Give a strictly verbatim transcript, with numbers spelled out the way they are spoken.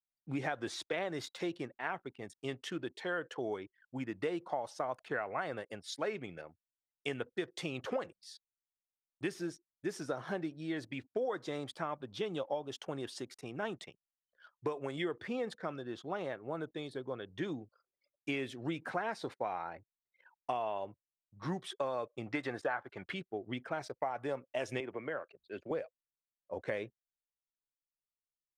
we have the Spanish taking Africans into the territory we today call South Carolina, enslaving them in the fifteen twenties. This is this is one hundred years before Jamestown, Virginia, August twentieth, sixteen nineteen. But when Europeans come to this land, one of the things they're going to do is reclassify um, groups of indigenous African people, reclassify them as Native Americans as well. Okay.